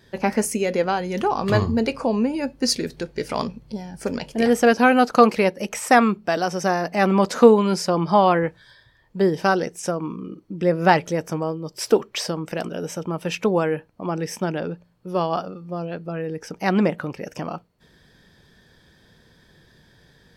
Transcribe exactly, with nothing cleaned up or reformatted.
Jag kanske ser det varje dag, men, mm. men det kommer ju beslut uppifrån eh, fullmäktige. Men Elisabeth, har du något konkret exempel? Alltså så här, en motion som har bifallit som blev verklighet som var något stort som förändrades. Så att man förstår, om man lyssnar nu, vad, vad, vad det liksom ännu mer konkret kan vara.